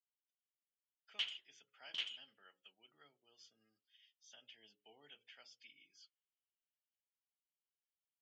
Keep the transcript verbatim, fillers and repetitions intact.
Cook is a private member of the Woodrow Wilson Center's Board of Trustees.